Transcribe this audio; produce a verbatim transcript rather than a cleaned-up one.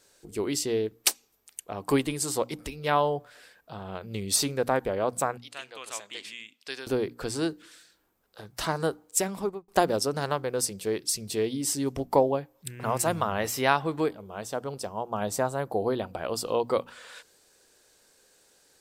有一些呃规定是说一定要呃女性的代表要占一定的多少比例，对对对，可是呃他的这样会不会代表着他那边的醒觉醒觉意识又不够诶、嗯、然后在马来西亚会不会、呃、马来西亚不用讲哦，马来西亚现在国会两百二十二个，